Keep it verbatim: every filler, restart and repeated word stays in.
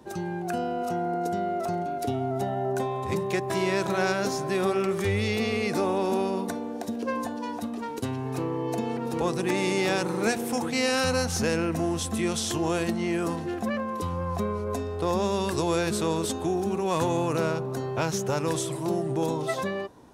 ¿En qué tierras de olvido podría refugiarse el mustio sueño? Todo es oscuro ahora, hasta los rumbos